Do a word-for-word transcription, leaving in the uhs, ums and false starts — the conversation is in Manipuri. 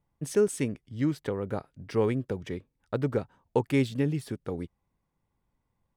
ꯄꯦꯟꯁꯤꯜꯁꯤꯡ ꯌꯨꯁ ꯇꯧꯔꯒ ꯗ꯭ꯔꯣꯋꯤꯡ ꯇꯧꯖꯩ ꯑꯗꯨꯒ ꯑꯣꯀꯦꯖꯅꯦꯜꯂꯤꯁꯨ ꯇꯧꯏ꯫